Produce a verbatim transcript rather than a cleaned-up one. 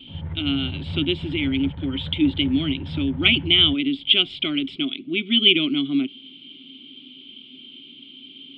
Uh, so this is airing, of course, Tuesday morning. So right now it has just started snowing. We really don't know how much...